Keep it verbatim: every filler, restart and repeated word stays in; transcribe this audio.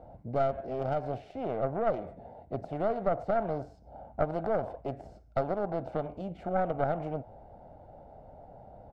that it has a shear of Reiv. It's Reiv Atzamis of the Guf. It's a little bit from each one of the hundred.